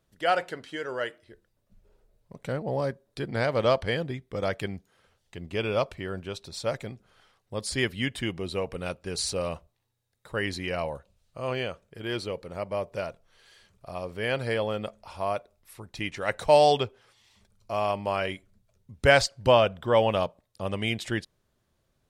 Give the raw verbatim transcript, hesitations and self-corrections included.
Got a computer right here. Okay, well, I didn't have it up handy, but I can can get it up here in just a second. Let's see if YouTube was open at this uh, crazy hour. Oh, yeah, it is open. How about that? Uh, Van Halen, Hot for Teacher. I called uh, my best bud growing up on the mean streets